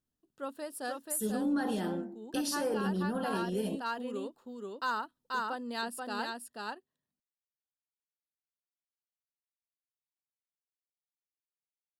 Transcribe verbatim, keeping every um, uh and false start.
Professor según Marian, ella eliminó la evidencia. Tarini Khuro a उपन्यासकार